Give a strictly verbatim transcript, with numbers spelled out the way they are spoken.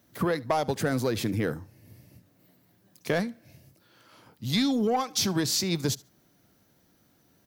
correct Bible translation here. Okay? You want to receive this.